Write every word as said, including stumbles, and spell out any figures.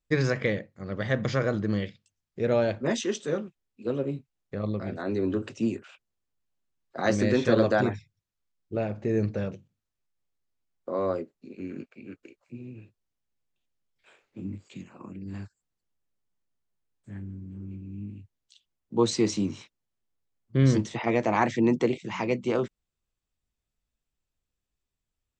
كتير ذكاء، انا بحب اشغل دماغي. ايه رايك؟ ماشي قشطة، يلا. يلا بينا. يلا بينا. انا عندي من دول كتير. عايز تبدا انت ماشي ولا يلا ابدا انا؟ ابتدي. لا ابتدي انت يلا. اه. ممكن اقول لك. أمم، بص يا سيدي. بس انت امم في حاجات، انا عارف ان انت ليك في الحاجات دي قوي.